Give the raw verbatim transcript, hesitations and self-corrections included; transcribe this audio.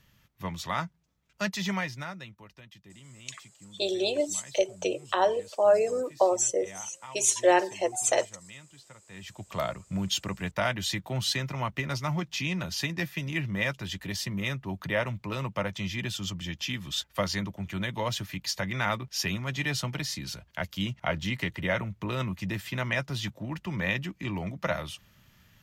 Vamos lá? Antes de mais nada, é importante ter em mente que um He lives at the Aliforum Office, his friend had said. Estratégico claro. Muitos proprietários se concentram apenas na rotina, sem definir metas de crescimento ou criar um plano para atingir esses objetivos, fazendo com que o negócio fique estagnado, sem uma direção precisa. Aqui, a dica é criar um plano que defina metas de curto, médio e longo prazo.